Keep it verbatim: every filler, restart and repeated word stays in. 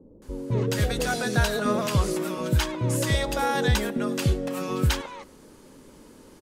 Baby, drop it down low. See your body, you know.